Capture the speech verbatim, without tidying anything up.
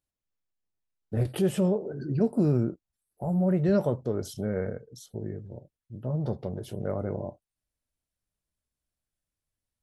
熱中症、よくあんまり出なかったですね。そういえば。何だったんでしょうね、あれは。